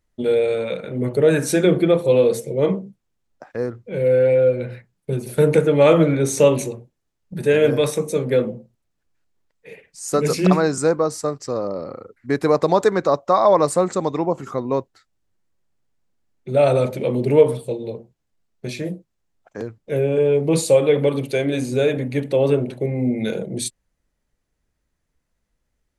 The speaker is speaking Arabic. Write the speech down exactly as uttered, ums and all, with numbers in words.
ال- المكرونه تتسلق وكده خلاص تمام. حلو. آه، فانت تبقى عامل الصلصه، بتعمل بقى تمام. الصلصه في جنب. الصلصة ماشي. بتتعمل ازاي بقى الصلصة؟ بتبقى طماطم متقطعة ولا صلصة مضروبة في الخلاط؟ لا لا، بتبقى مضروبه في الخلاط. ماشي. حلو. آه، بص اقول لك برضو بتعمل ازاي. بتجيب طماطم تكون